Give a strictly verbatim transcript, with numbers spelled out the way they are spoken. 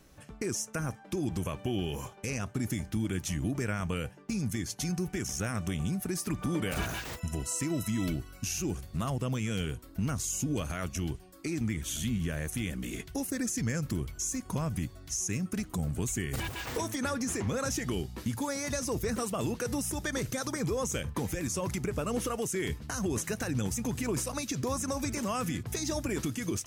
Está todo vapor. É a Prefeitura de Uberaba investindo pesado em infraestrutura. Você ouviu Jornal da Manhã, na sua rádio Energia F M. Oferecimento Sicoob, sempre com você. O final de semana chegou e com ele as ofertas malucas do Supermercado Mendonça. Confere só o que preparamos pra você. Arroz Catarinão cinco quilos, somente doze reais e noventa e nove centavos. Feijão preto que gostou?